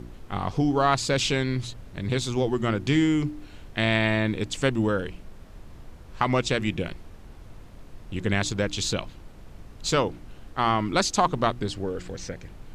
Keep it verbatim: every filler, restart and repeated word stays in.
uh, hoorah sessions, and this is what we're going to do, and it's February. How much have you done? You can answer that yourself. So um, let's talk about this word for a second.